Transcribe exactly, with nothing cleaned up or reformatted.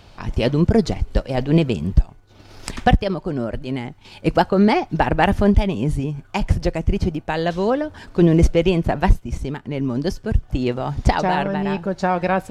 ad un progetto e ad un evento. Partiamo con ordine e qua con me Barbara Fontanesi, ex giocatrice di pallavolo con un'esperienza vastissima nel mondo sportivo. Ciao, ciao Barbara. Ciao Nico, ciao, grazie